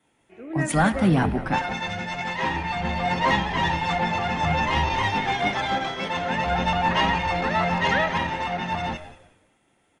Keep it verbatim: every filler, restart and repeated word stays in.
Od zlata jabuka.